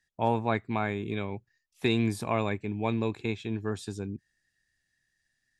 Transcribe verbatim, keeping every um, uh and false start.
all of like my, you know, things are like in one location versus an